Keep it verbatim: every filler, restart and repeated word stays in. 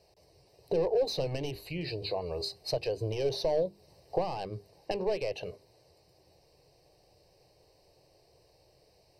There are also many fusion genres, such as neo-soul, grime, and reggaeton.